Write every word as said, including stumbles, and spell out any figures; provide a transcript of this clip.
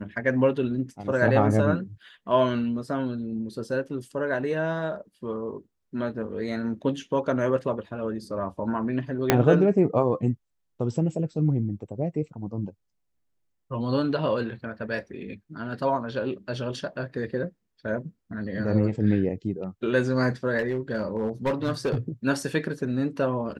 من الحاجات برضو اللي انت انا تتفرج عليها الصراحه مثلا. عجبني. اه من مثلا من المسلسلات اللي تتفرج عليها في ما ت- يعني ما كنتش متوقع انه هيبقى يطلع بالحلاوه دي الصراحه، فهم عاملينه حلو انا لغايه جدا. دلوقتي اه انت، طب استنى اسالك سؤال مهم، انت تابعت ايه في رمضان ده؟ رمضان ده هقول لك انا تابعت ايه. انا طبعا اشغال اشغال شقه كده كده، فاهم يعني ده أنا مية في المية اكيد اه. لازم هتفرج عليه. وك- وبرضه نفس نفس فكره ان انت